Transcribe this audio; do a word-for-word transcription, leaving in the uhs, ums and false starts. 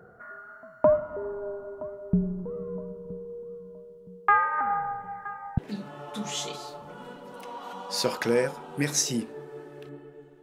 Y toucher. Sœur Claire, merci.